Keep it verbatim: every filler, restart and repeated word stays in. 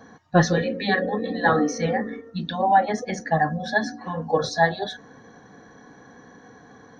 Pasó el invierno en la Odisea y tuvo varias escaramuzas con corsarios.